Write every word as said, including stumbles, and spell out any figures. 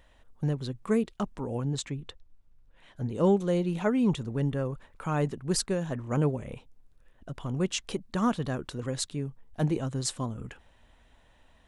when there was a great uproar in the street, and the old lady, hurrying to the window, cried that Whisker had run away, upon which Kit darted out to the rescue, and the others followed.